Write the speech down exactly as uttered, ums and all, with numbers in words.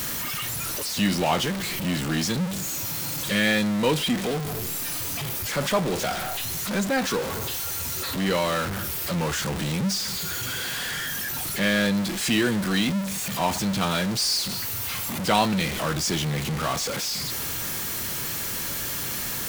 use logic, use reason, and most people have trouble with that. And it's natural. We are emotional beings, and fear and greed oftentimes dominate our decision-making process.